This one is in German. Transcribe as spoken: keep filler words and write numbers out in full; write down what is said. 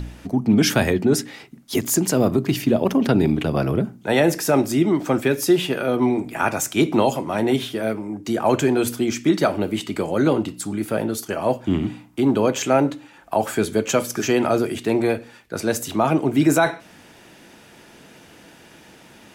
guten Mischverhältnis. Jetzt sind es aber wirklich viele Autounternehmen mittlerweile, oder? Naja, insgesamt sieben von vierzig. Ähm, ja, das geht noch, meine ich. Ähm, die Autoindustrie spielt ja auch eine wichtige Rolle und die Zulieferindustrie auch mhm. in Deutschland, auch fürs Wirtschaftsgeschehen. Also ich denke, das lässt sich machen. Und wie gesagt,